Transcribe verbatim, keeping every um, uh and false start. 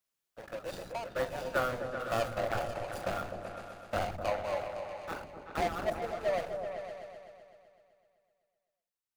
I honestly feel like